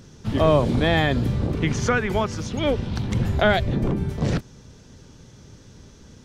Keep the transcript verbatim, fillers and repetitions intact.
Oh man, he said he wants to swoop. All right.